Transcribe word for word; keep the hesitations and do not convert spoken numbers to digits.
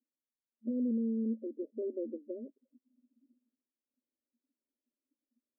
ninety-nine, a disabled vet.